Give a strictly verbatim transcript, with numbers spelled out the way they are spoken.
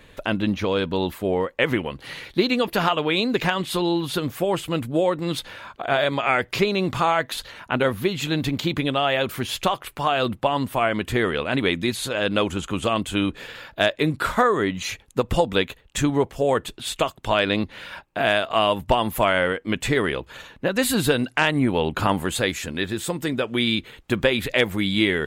and enjoyable for everyone. Leading up to Halloween, the council's enforcement wardens um, are cleaning parks and are vigilant in keeping an eye out for stockpiled bonfire material. Anyway, this uh, notice goes on to uh, encourage the public to report stockpiling uh, of bonfire material. Now, this is an annual conversation. It is something that we debate every year.